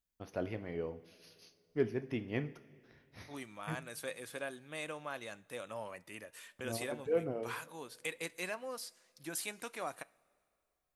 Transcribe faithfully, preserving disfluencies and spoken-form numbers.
Nostalgia me dio el sentimiento. Uy, mano, eso, eso era el mero maleanteo. No, mentiras. Pero sí No, éramos yo muy no. vagos. Er- er- éramos, yo siento que bacán.